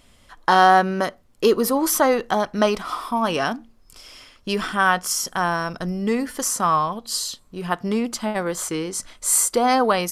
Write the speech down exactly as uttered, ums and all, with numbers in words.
Um, it was also uh, made higher. You had um, a new facade, you had new terraces, stairways